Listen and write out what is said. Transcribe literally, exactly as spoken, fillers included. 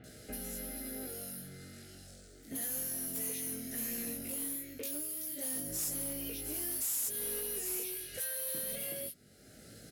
Loving I can do to save you, sorry about it.